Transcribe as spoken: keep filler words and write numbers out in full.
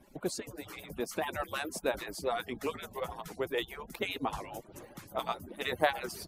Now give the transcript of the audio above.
focusing the, the standard lens that is uh, included with the U K model. Uh, it has